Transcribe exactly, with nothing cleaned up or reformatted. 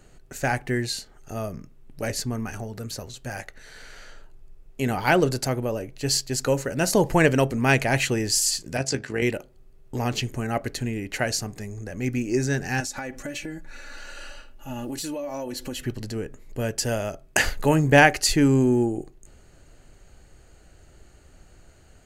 factors um, why someone might hold themselves back. You know, I love to talk about like just just go for it, and that's the whole point of an open mic. Actually, is that's a great launching point, opportunity to try something that maybe isn't as high pressure, uh, which is why I always push people to do it. But uh, going back to